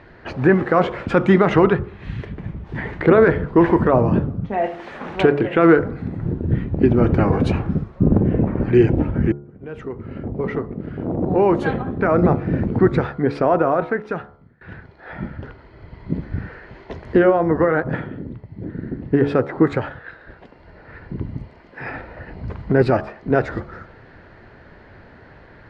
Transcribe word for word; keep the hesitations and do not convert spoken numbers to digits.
Dim kaš, sad ti imaš ovdje krave, koliko krava? Četiri. Četiri krave i dva tavoca. Lijepo. Nečko pošao ovce, te odmah kuća mi je sada Arfekća. I ovamo gore je sad kuća Neđat, Nečko.